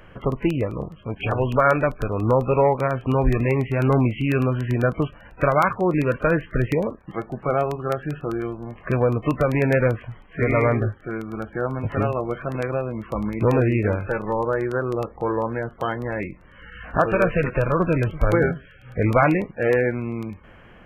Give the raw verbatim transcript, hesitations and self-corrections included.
tortilla, ¿no? Son chavos banda, pero no drogas, no violencia, no homicidios, no asesinatos, trabajo, libertad de expresión. Recuperados, gracias a Dios, ¿no? Qué bueno, tú también eras sí, de la banda. Este, desgraciadamente ¿sí? Era la oveja negra de mi familia. No me digas. El terror ahí de la colonia España y... Ah, tú eras el terror de la España. Pues, ¿el Vale? En...